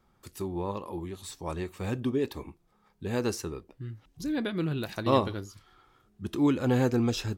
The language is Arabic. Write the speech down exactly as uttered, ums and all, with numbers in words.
في الثوار أو يقصفوا عليك فهدوا بيتهم لهذا السبب، زي ما بيعملوا هلا حاليا آه. بغزة. بتقول أنا هذا المشهد